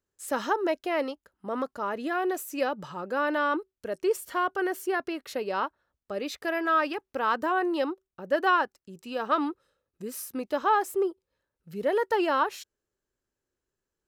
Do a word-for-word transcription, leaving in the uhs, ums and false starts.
सः मेक्यानिक् मम कार्यानस्य भागानां प्रतिस्थापनस्य अपेक्षया परिष्करणाय प्राधान्यम् अददात् इति अहं विस्मितः अस्मि। विरलतया